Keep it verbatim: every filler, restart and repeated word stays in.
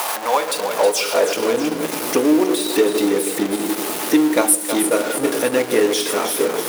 erneuten Ausschreitungen droht der D F B dem Gastgeber mit einer Geldstrafe.